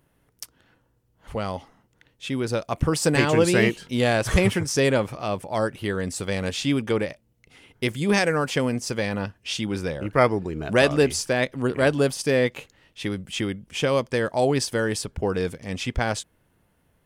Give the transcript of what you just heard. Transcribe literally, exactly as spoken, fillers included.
well, she was a, a personality. Patron saint. Yes, patron saint of, of art here in Savannah. She would go to, if you had an art show in Savannah, she was there. You probably met Red Bobby. lipstick. Red yeah. lipstick. She would she would show up there, always very supportive, and she passed